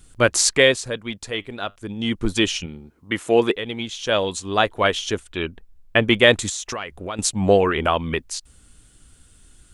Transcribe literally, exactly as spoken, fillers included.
But scarce had we taken up the new position before the enemy's shells likewise shifted and began to strike once more in our midst.